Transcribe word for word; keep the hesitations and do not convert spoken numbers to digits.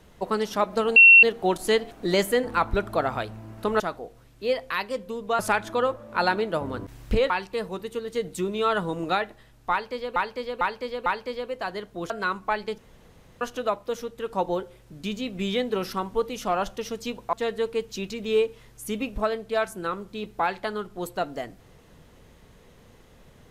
ওখানে সব ধরনের কোর্সের লেসন আপলোড করা হয়, তোমরা থাকো। এর আগে দুবার সার্চ করো আলামিন রহমান। ফের পাল্টে হতে চলেছে জুনিয়র হোমগার্ড, পাল্টে যাবে পাল্টে যাবে পাল্টে যাবে পাল্টে যাবে তাদের পোস্টের নাম পাল্টে। স্বরাষ্ট্র দপ্তর সূত্রে খবর, ডিজি বিজেন্দ্র সম্প্রতি স্বরাষ্ট্র সচিব আচার্যকে চিঠি দিয়ে সিভিক ভলেন্টিয়ার্স নামটি পাল্টানোর প্রস্তাব দেন।